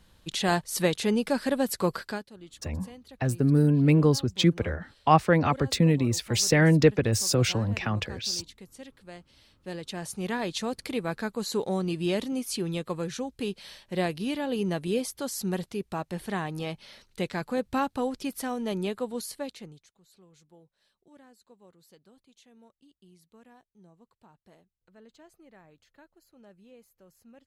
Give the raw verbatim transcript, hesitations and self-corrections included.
As the moon mingles with Jupiter, offering opportunities for serendipitous social encounters. Velečasni Rajić otkriva kako su oni vjernici u njegovoj župi reagirali na vijest o smrti pape Franje, te kako je papa utjecao na njegovu svećeničku službu. U razgovoru se dotičemo i izbora novog pape. Velečasni Rajić, kako su na vijest o smrti